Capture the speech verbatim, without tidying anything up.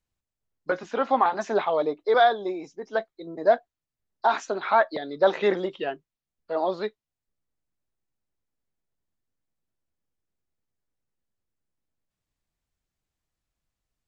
بتصرفهم على الناس اللي حواليك. ايه بقى اللي يثبت لك ان ده احسن حق؟ يعني ده الخير ليك يعني. فاهم قصدي؟